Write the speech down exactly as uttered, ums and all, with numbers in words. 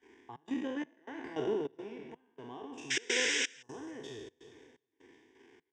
આજે તમે કાંઈ ખાધું નથી, પણ તમારું સુગર લેવલ સામાન્ય છે.